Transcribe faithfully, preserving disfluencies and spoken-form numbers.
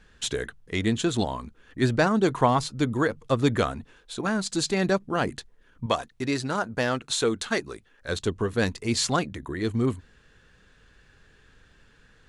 stick, eight inches long, is bound across the grip of the gun so as to stand upright, but it is not bound so tightly as to prevent a slight degree of movement.